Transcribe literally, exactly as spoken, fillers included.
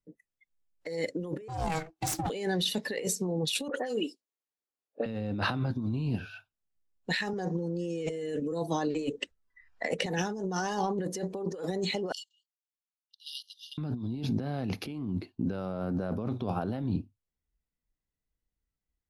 آه، نوبيل اسمه ايه؟ انا مش فاكره اسمه، مشهور قوي. آه، محمد منير. محمد منير، برافو عليك. آه، كان عامل معاه عمرو دياب برضو اغاني حلوه. محمد منير ده الكينج، ده ده برضو عالمي.